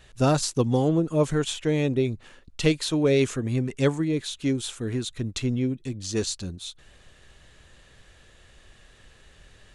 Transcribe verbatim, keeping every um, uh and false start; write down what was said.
Thus, the moment of her stranding takes away from him every excuse for his continued existence.